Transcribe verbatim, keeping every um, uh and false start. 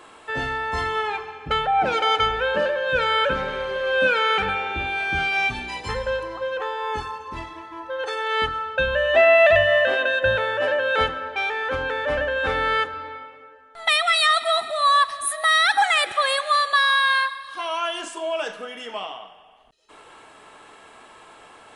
推理嘛。